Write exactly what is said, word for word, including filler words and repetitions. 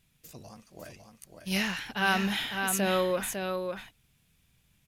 along the way. Along the way. Yeah. Um, um, so so